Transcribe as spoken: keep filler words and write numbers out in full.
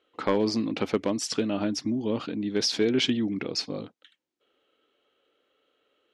Burghausen unter Verbandstrainer Heinz Murach in die westfälische Jugendauswahl.